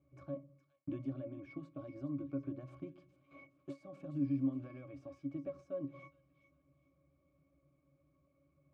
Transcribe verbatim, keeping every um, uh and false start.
de dire la même chose, par exemple, de peuples d'Afrique, sans faire de jugement de valeur et sans citer personne.